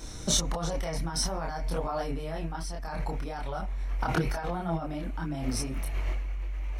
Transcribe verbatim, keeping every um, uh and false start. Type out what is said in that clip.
Suposa que és massa barat trobar la idea i massa car copiar-la, aplicar-la novament amb èxit.